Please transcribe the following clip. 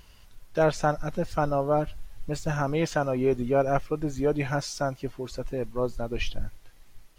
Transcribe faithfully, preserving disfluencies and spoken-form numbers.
در صنعت فناور مثل همه صنایع دیگر افراد زیادی هستند که فرصت ابراز نداشته‌اند.